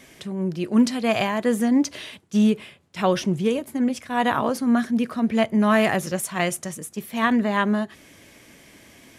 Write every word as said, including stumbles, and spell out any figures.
die unter der Erde sind, die tauschen wir jetzt nämlich gerade aus und machen die komplett neu. Also das heißt, das ist die Fernwärme.